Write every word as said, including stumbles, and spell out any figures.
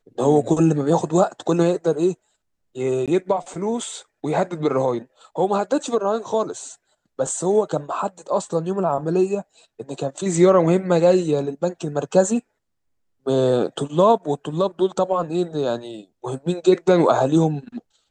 ان هو كل ما بياخد وقت كل ما يقدر ايه ي- يطبع فلوس ويهدد بالرهاين. هو ما هددش بالرهاين خالص، بس هو كان محدد اصلا يوم العمليه ان كان في زياره مهمه جايه للبنك المركزي بطلاب، والطلاب دول طبعا ايه يعني مهمين جدا واهاليهم